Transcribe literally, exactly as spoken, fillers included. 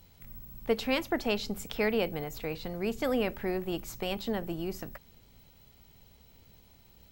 The Transportation Security Administration recently approved the expansion of the use of